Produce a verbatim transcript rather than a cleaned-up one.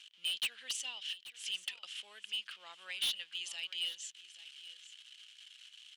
Nature herself seemed to afford me corroboration of these ideas.